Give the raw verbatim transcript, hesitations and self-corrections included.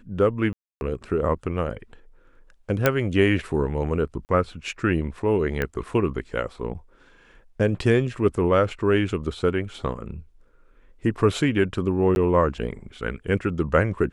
doubly violent throughout the night, and having gazed for a moment at the placid stream flowing at the foot of the castle, and tinged with the last rays of the setting sun, he proceeded to the royal lodgings, and entered the banquet